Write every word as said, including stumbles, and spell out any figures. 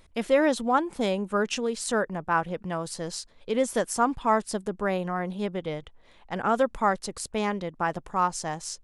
If there is one thing virtually certain about hypnosis, it is that some parts of the brain are inhibited and other parts expanded by the process.